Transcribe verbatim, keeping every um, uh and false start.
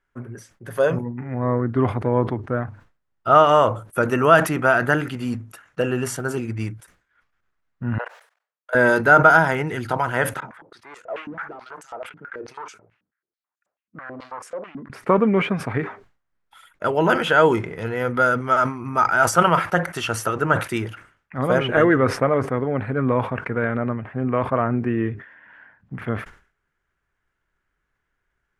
انت فاهم. ويديله خطوات وبتاع. اه اه، فدلوقتي بقى ده الجديد، ده اللي لسه نازل جديد. مم. آه ده بقى هينقل طبعا، هيفتح آفاق كتير. اول واحده عملتها على فكره كانت نوشن. أنا بستخدم بتستخدم نوشن صحيح؟ آه والله مش قوي يعني، ب... ما... ما... اصل انا ما احتجتش استخدمها كتير. انا مش فاهم لان قوي، بس انا بستخدمه من حين لاخر كده يعني. انا من حين لاخر عندي في